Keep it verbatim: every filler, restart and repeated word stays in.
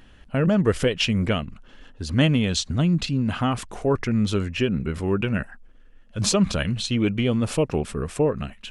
I remember fetching Gun as many as nineteen half-quarterns of gin before dinner, and sometimes he would be on the fuddle for a fortnight.